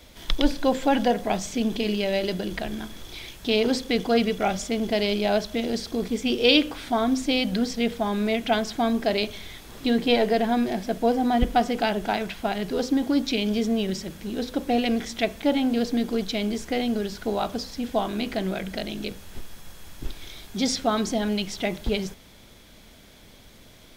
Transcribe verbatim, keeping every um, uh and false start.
उसको further processing के लिए अवेलेबल करना, कि उस पर कोई भी प्रोसेसिंग करे या उस पर उसको किसी एक फॉर्म से दूसरे फॉर्म में ट्रांसफॉर्म करे। क्योंकि अगर हम सपोज़ हमारे पास एक आर्काइव्ड फाइल है तो उसमें कोई चेंजेस नहीं हो सकती, उसको पहले हम एक्सट्रैक्ट करेंगे, उसमें कोई चेंजेस करेंगे और उसको वापस उसी फॉर्म में कन्वर्ट करेंगे जिस फॉर्म से हमने एक्सट्रैक्ट किया।